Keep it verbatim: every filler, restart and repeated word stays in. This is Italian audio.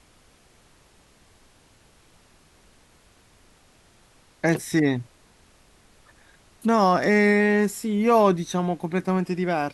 Eh sì. No, eh, sì, io diciamo completamente diverso.